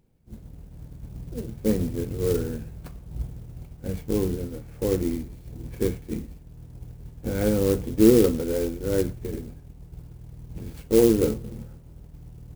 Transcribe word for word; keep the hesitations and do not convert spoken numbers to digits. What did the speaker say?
things that were, I suppose, in the forties and fifties. And I don't know what to do with them, but I'd like to dispose of them.